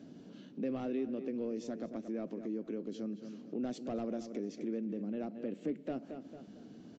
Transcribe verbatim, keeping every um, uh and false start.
de Madrid, no tengo esa capacidad porque yo creo que son unas palabras que describen de manera perfecta